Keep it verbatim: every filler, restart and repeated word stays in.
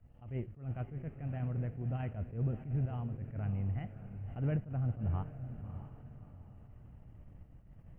අපේ ශ්‍රී ලංකා ක්‍රිකට් කණ්ඩායමට දැක්වූ දායකත්වය ඔබ කිසිදාම කරන්නේ නැහැ. අද වැඩසටහන සඳහා